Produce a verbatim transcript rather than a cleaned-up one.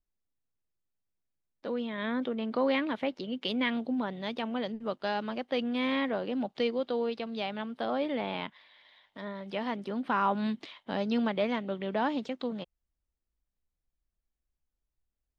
Tôi hả? Tôi đang cố gắng là phát triển cái kỹ năng của mình ở trong cái lĩnh vực ờ, marketing á, rồi cái mục tiêu của tôi trong vài năm tới là à, trở thành trưởng phòng. Rồi nhưng mà để làm được điều đó thì chắc tôi nghĩ